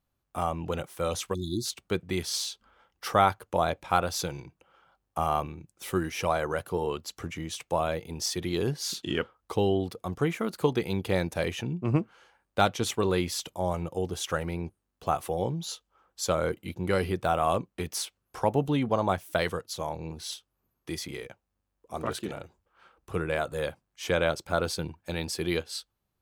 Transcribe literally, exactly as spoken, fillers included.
um, when it first released, but this track by Patterson um, through Shire Records, produced by Insidious, yep. called, I'm pretty sure it's called The Incantation. Mm-hmm. That just released on all the streaming platforms, so you can go hit that up. It's probably one of my favorite songs this year. I'm Fuck just yeah. gonna put it out there. Shout outs Patterson and Insidious.